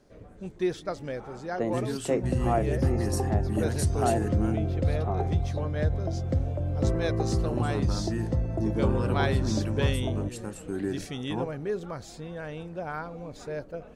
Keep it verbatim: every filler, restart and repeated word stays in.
um terço das metas. E agora o subi é apresentando vinte metas, vinte e uma metas. As metas estão mais, digamos, mais bem definidas, mas mesmo assim ainda há uma certa